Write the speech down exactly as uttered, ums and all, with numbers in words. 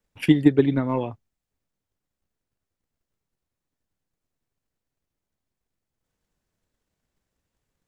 Viel die Berliner Mauer.